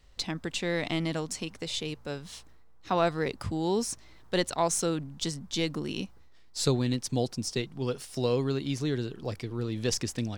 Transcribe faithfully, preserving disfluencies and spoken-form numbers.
temperature, and it'll take the shape of however it cools, but it's also just jiggly. So when it's molten state, will it flow really easily, or does it like a really viscous thing like